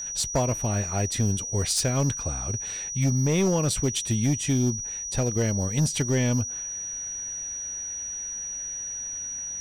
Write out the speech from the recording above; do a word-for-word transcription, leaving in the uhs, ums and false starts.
Spotify, iTunes, or SoundCloud. You may want to switch to YouTube, Telegram, or Instagram.